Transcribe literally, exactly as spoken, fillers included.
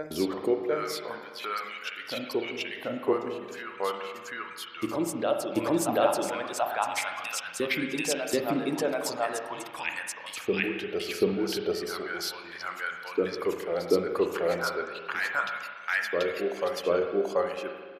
Sucht Koblenz und kann Koblenz freundlich führen zu dürfen. Wie kommst du dazu? Wie kommst du dazu? Im Moment ist Afghanistan sehr viel internationale, internationale Politikpräsenz. Ich vermute, dass ich vermute, dass es so ist. Dann Konferenz, dann Konferenz. Zwei hochrangige